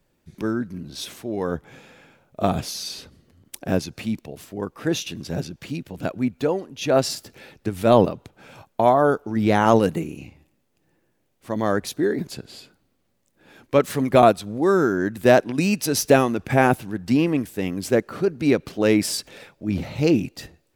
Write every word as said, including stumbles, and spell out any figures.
burdens for us as a people, for Christians as a people, that we don't just develop our reality from our experiences, but from God's Word that leads us down the path of redeeming things that could be a place we hate